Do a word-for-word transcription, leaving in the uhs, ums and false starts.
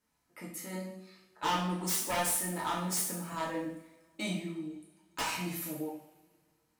كتن عم نقص قاسن عم نستمهارن إيو أحلفه